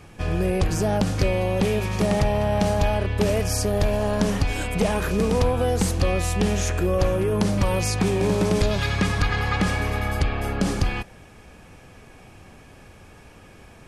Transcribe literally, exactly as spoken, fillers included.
Ник з акторів терпиться, вдягнув із посмішкою маску.